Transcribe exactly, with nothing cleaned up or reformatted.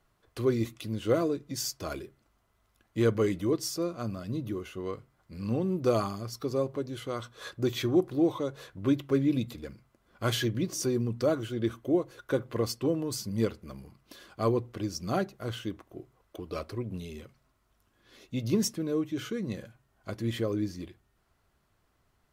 твоих кинжала из стали. И обойдется она недешево. Ну да, сказал падишах, до чего плохо быть повелителем. Ошибиться ему так же легко, как простому смертному. А вот признать ошибку куда труднее. Единственное утешение, отвечал визирь,